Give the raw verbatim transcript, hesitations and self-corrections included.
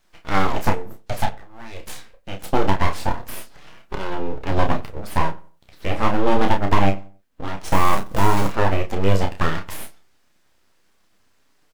uh, it's, a, it's a great, it's one of my best shots. Um, I love it. So, if you have a moment, everybody, watch uh, Laurel Hardy, The Music Box.